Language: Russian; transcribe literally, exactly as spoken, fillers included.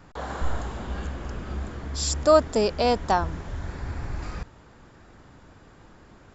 что ты это